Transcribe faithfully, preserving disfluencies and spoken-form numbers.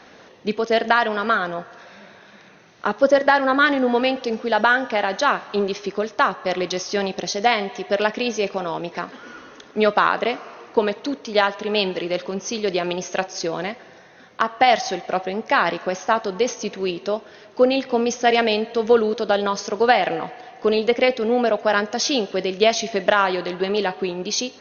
di poter dare una mano, a poter dare una mano in un momento in cui la banca era già in difficoltà per le gestioni precedenti, per la crisi economica. Mio padre, come tutti gli altri membri del Consiglio di amministrazione, ha perso il proprio incarico, è stato destituito con il commissariamento voluto dal nostro governo, con il decreto numero quarantacinque del dieci febbraio del duemilaquindici,